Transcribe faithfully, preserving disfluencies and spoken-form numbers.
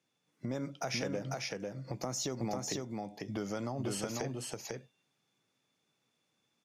Même H L M, H L M ont ainsi augmenté, ont ainsi augmenté devenant, de, devenant ce fait, de ce fait